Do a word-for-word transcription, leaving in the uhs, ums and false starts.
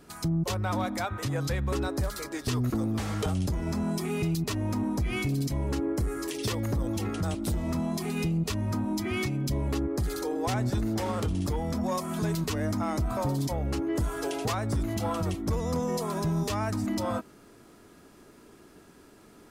Oh, now I got me a label, now tell me that you come now. That you come now too. Oh, I just wanna go a place where I call home. Oh, I just wanna go, I just wanna